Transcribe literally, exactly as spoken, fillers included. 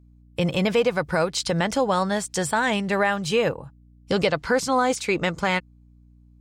An innovative approach to mental wellness designed around you. You'll get a personalized treatment plan